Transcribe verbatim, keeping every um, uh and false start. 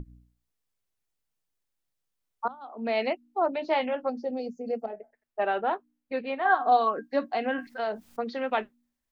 हाँ, मैंने तो हमेशा एनुअल फंक्शन में इसीलिए पार्टिसिपेट करा था, क्योंकि ना अ, जब एनुअल फंक्शन में